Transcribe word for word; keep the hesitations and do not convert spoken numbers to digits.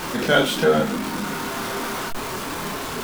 attached to it.